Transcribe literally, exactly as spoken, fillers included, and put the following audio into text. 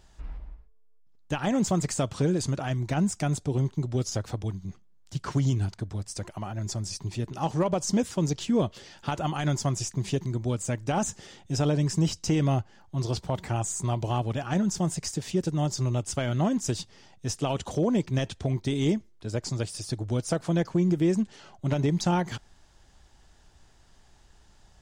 Der einundzwanzigster April ist mit einem ganz, ganz berühmten Geburtstag verbunden. Die Queen hat Geburtstag am einundzwanzigsten vierten Auch Robert Smith von The Cure hat am einundzwanzigsten vierten Geburtstag. Das ist allerdings nicht Thema unseres Podcasts Na Bravo. Der einundzwanzigster vierte neunzehnhundertzweiundneunzig ist laut chroniknet punkt de der sechsundsechzigste Geburtstag von der Queen gewesen. Und an dem Tag